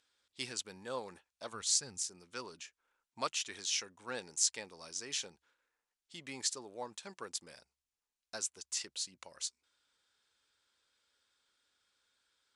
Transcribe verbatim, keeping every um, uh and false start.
He has been known ever since in the village, much to his chagrin and scandalization, he being still a warm temperance man, as the tipsy parson.